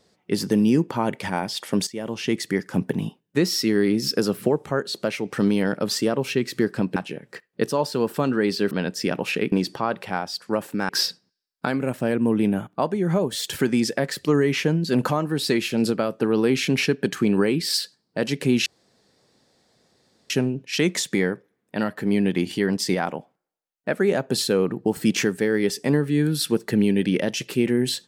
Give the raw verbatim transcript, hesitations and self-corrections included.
is the new podcast from Seattle Shakespeare Company. This series is a four-part special premiere of Seattle Shakespeare Company Magic. It's also a fundraiser at Seattle Shakespeare's podcast, Rough Max. I'm Rafael Molina. I'll be your host for these explorations and conversations about the relationship between race, education, Shakespeare, and our community here in Seattle. Every episode will feature various interviews with community educators,